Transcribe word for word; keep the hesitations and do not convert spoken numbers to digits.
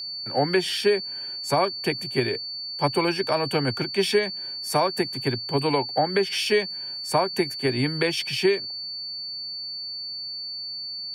on beş kişi, sağlık teknikeri patolojik anatomi kırk kişi, sağlık teknikeri podolog on beş kişi, sağlık teknikeri yirmi beş kişi,